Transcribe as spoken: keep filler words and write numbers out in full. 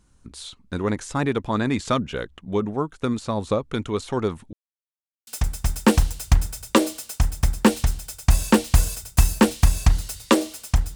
and when excited upon any subject, would work themselves up into a sort of